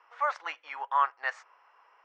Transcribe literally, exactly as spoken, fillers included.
Firstly, you aren't necessarily...